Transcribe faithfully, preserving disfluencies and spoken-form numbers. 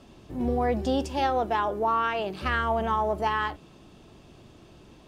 more detail about why and how and all of that.